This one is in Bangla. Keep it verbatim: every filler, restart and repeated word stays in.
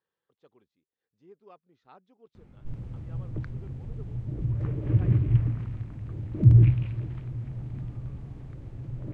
চর্চা করেছি। যেহেতু আপনি সাহায্য করছেন না, আমি আমার বন্ধুদের বলে দেবো